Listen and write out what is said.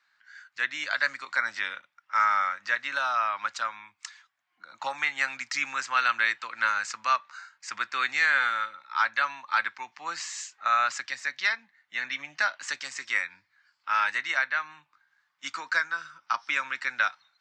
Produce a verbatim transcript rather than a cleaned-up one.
Jadi Adam ikutkan aja. Uh, jadilah macam komen yang diterima semalam dari Tok Nas. Sebab sebetulnya Adam ada propose uh, sekian-sekian, yang diminta sekian-sekian. Uh, jadi Adam ikutkanlah apa yang mereka nak.